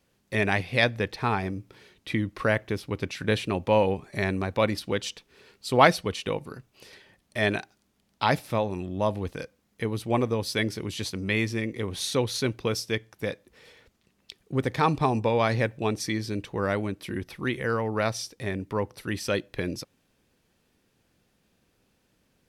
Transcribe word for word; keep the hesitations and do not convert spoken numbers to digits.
and I had the time to practice with a traditional bow, and my buddy switched, so I switched over, and I fell in love with it. It was one of those things that was just amazing. It was so simplistic that with a compound bow, I had one season to where I went through three arrow rests and broke three sight pins.